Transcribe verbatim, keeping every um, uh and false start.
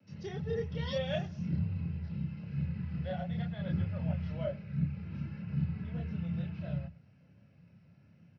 Stupid again? Yes. Yeah, I think I found a different one. Joy. You went to the link channel.